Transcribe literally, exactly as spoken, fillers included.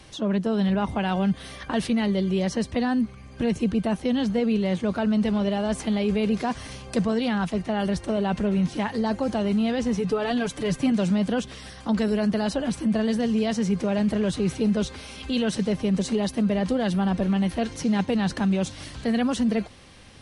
sobre todo en el Bajo Aragón, al final del día. Se esperan precipitaciones débiles, localmente moderadas en la Ibérica, que podrían afectar al resto de la provincia. La cota de nieve se situará en los trescientos metros, aunque durante las horas centrales del día se situará entre los seiscientos y los setecientos, y las temperaturas van a permanecer sin apenas cambios. Tendremos entre